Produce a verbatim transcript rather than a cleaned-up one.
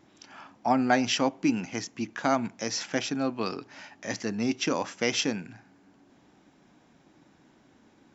online shopping has become as fashionable as the nature of fashion